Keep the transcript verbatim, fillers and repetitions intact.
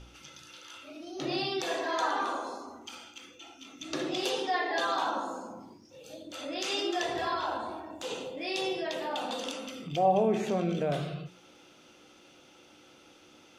Ring the dogs. Ring the dogs. Ring the dogs. Ring the dogs. बहुत सुंदर।